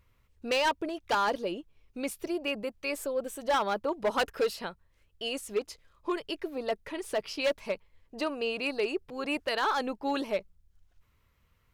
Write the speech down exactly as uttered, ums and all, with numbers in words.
ਮੈਂ ਆਪਣੀ ਕਾਰ ਲਈ ਮਿਸਤਰੀ ਦੇ ਦਿੱਤੇ ਸੋਧ ਸੁਝਾਵਾਂ ਤੋਂ ਬਹੁਤ ਖੁਸ਼ ਹਾਂ। ਇਸ ਵਿੱਚ ਹੁਣ ਇੱਕ ਵਿਲੱਖਣ ਸ਼ਖਸੀਅਤ ਹੈ ਜੋ ਮੇਰੇ ਲਈ ਪੂਰੀ ਤਰ੍ਹਾਂ ਅਨੁਕੂਲ ਹੈ।